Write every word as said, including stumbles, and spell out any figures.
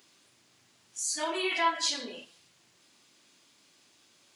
Snow meter down the chimney.